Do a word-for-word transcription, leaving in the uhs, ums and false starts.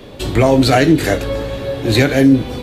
blauem Seidenkrepp. Sie hat einen